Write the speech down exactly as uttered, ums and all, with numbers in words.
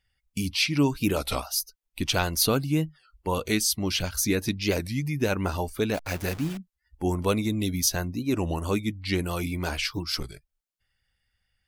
ایچیرو هیراتا است که چند سالیه با اسم و شخصیت جدیدی در محافل ادبی به عنوان یک نویسنده رمان‌های جنایی مشهور شده.